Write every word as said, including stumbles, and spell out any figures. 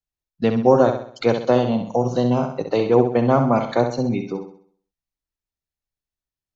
Denborak gertaeren ordena eta iraupena markatzen ditu.